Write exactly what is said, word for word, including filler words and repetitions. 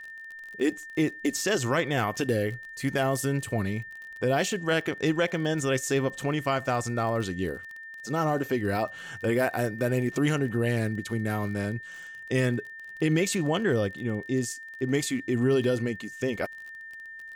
It, it, it says right now, today, two thousand twenty, that I should rec- it recommends that I save up twenty-five thousand dollars a year. It's not hard to figure out that I got, that I need three hundred grand between now and then. And it makes you wonder, like, you know, is, it makes you, it really does make you think.